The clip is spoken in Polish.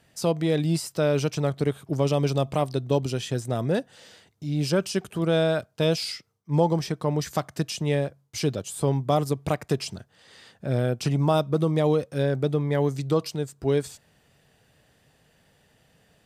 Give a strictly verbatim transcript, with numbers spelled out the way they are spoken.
sobie listę rzeczy, na których uważamy, że naprawdę dobrze się znamy i rzeczy, które też mogą się komuś faktycznie przydać, są bardzo praktyczne, e, czyli ma, będą, miały, e, będą miały widoczny wpływ